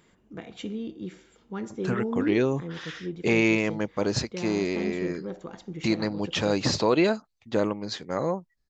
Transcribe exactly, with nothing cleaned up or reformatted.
But actually, if once they Este know me, recorrido I'm a totally different eh, person. me parece There are times when que people have to ask me to share tiene about mucha myself. historia, ya lo he mencionado.